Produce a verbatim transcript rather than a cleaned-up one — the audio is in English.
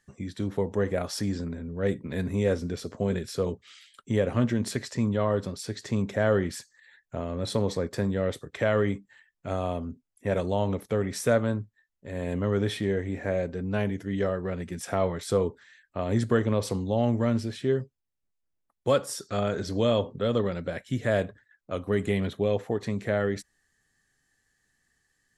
He's due for a breakout season, and right, and he hasn't disappointed. So he had one hundred sixteen yards on sixteen carries. Um, that's almost like ten yards per carry. Um, he had a long of thirty-seven. And remember, this year he had the ninety-three yard run against Howard. So uh, he's breaking off some long runs this year. Butts uh, as well, the other running back, he had a great game as well, fourteen carries.